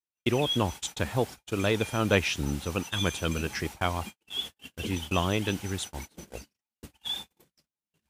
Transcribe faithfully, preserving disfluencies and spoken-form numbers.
it ought not to help to lay the foundations of an amateur military power that is blind and irresponsible.